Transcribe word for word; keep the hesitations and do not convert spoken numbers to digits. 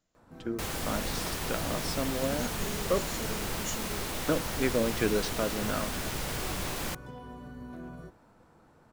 to five stars somewhere. Oh. No, we're going to this puzzle now.